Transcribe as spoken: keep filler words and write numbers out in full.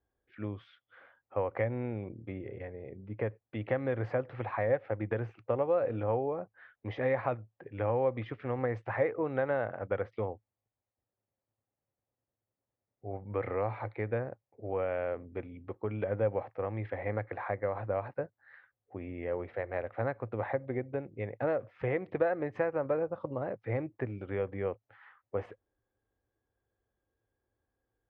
فلوس. هو كان بي يعني دي كانت بيكمل رسالته في الحياة، فبيدرس للطلبة اللي هو مش أي حد، اللي هو بيشوف إن هم يستحقوا إن أنا أدرس لهم. وبالراحة كده وبكل أدب واحترام يفهمك الحاجة واحدة واحدة، وي- ويفهمها لك. فأنا كنت بحب جدا، يعني أنا فهمت بقى من ساعة ما بدأت أخد معاه، فهمت الرياضيات. بس